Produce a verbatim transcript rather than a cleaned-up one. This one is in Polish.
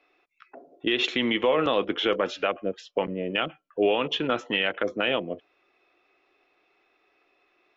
Jeśli mi wolno odgrzebać dawne wspomnienia, łączy nas niejaka znajomość.